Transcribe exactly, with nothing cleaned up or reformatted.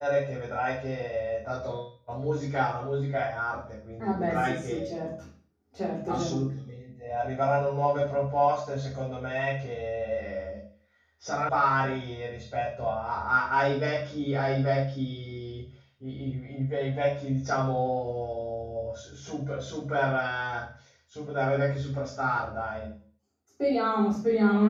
che vedrai che tanto la musica la musica è arte, quindi Ah beh, sì, vedrai sì, che certo. Certo, certo. assolutamente arriveranno nuove proposte, secondo me, che saranno pari rispetto a- a- ai vecchi, ai vecchi, i, i- i ve- i vecchi, diciamo, su- super, super, eh, super, dai, i vecchi superstar, dai. Speriamo, speriamo.